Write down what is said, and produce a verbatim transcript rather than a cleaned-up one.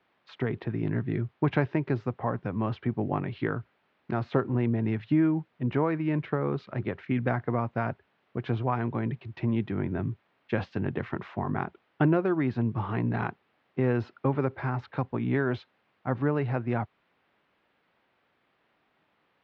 straight to the interview, which I think is the part that most people want to hear. Now, certainly many of you enjoy the intros. I get feedback about that, which is why I'm going to continue doing them just in a different format. Another reason behind that is over the past couple years, I've really had the opportunity